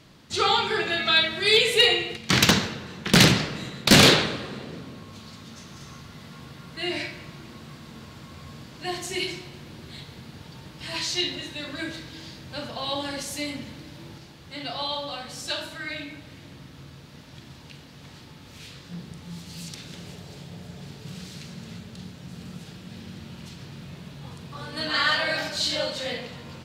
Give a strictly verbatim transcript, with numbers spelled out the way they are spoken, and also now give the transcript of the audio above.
Stronger than my reason. There. That's it. Passion is the root of all our sin and all our suffering. On the matter of children,